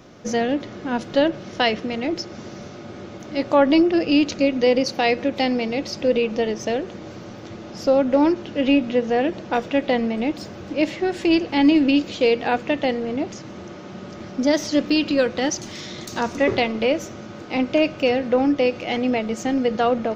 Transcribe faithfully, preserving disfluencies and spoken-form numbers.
Result after five minutes. According to each kit, there is five to ten minutes to read the result. So don't read result after ten minutes. If you feel any weak shade after ten minutes, just repeat your test after ten days and take care. Don't take any medicine without doctor.